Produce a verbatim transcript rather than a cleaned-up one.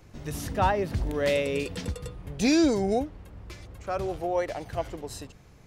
The sky is gray. Do try to avoid uncomfortable situations.